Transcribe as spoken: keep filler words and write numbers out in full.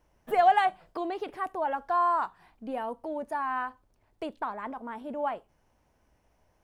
เสียไว้เลยกูไม่คิดค่าตัวแล้วก็เดี๋ยวกูจะติดต่อร้านดอกไม้ให้ด้วย